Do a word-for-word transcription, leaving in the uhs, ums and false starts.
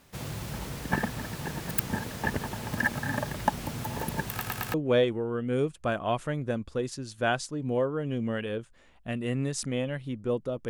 The way were removed by offering them places vastly more remunerative, and in this manner he built up a